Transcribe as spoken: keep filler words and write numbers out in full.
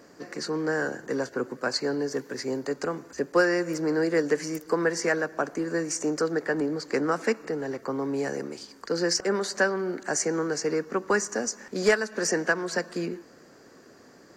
que es una de las preocupaciones del presidente Trump. Se puede disminuir el déficit comercial a partir de distintos mecanismos que no afecten a la economía de México. Entonces, hemos estado haciendo una serie de propuestas y ya las presentamos aquí.